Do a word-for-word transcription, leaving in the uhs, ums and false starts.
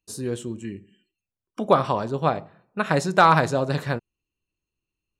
四月数据，不管好还是坏，那还是大家还是要再看。